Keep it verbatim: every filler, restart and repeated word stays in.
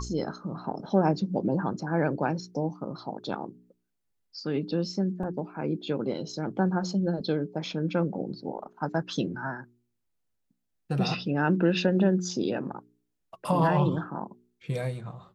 系也很好，后来就我们两家人关系都很好这样子，所以就现在都还一直有联系上。但他现在就是在深圳工作，他在平安，在哪？平安不是深圳企业吗？平安银行。哦，平安银行。